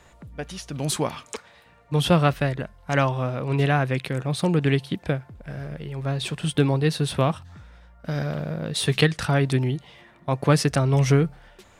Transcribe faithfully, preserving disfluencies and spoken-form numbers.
Baptiste, bonsoir. Bonsoir Raphaël. Alors euh, on est là avec euh, l'ensemble de l'équipe euh, et on va surtout se demander ce soir euh, ce qu'est le travail de nuit, en quoi c'est un enjeu